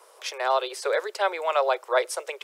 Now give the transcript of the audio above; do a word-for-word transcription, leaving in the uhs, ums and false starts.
functionality. So every time you want to like write something